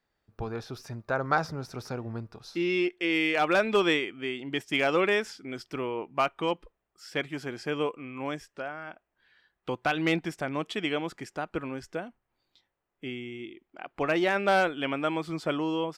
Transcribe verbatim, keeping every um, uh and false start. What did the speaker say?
poder sustentar más nuestros argumentos. Y eh, hablando de, de investigadores, nuestro backup, Sergio Cerecedo, no está totalmente esta noche, digamos que está, pero no está. Eh, por ahí anda, le mandamos un saludo.